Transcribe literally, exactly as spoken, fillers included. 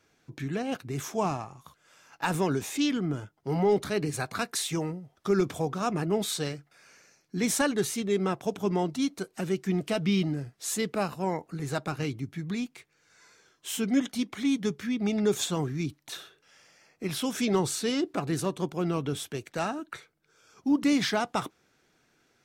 populaire des foires. Avant le film, on montrait des attractions que le programme annonçait. Les salles de cinéma proprement dites, avec une cabine séparant les appareils du public, se multiplient depuis mille neuf cent huit. Elles sont financées par des entrepreneurs de spectacles ou déjà par